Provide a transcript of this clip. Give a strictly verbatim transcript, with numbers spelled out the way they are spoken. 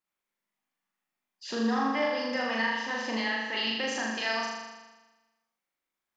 Su nombre rinde homenaje al general Felipe Santiago